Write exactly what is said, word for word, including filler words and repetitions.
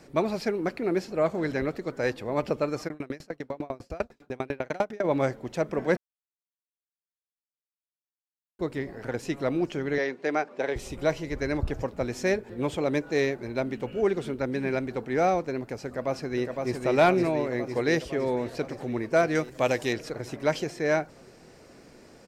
Vamos a hacer más que una mesa de trabajo, porque el diagnóstico está hecho. Vamos a tratar de hacer una mesa que podamos avanzar de manera rápida, vamos a escuchar propuestas que recicla mucho. Yo creo que hay un tema de reciclaje que tenemos que fortalecer, no solamente en el ámbito público, sino también en el ámbito privado. Tenemos que ser capaces de capaces instalarnos de, de, de, en colegios, en centros comunitarios, para que el reciclaje sea